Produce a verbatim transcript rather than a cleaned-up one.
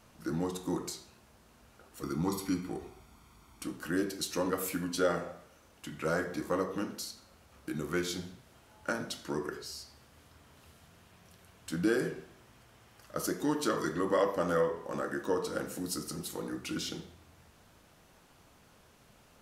the most good for the most people to create a stronger future, to drive development, innovation, and progress. Today, as a co-chair of the Global Panel on Agriculture and Food Systems for Nutrition,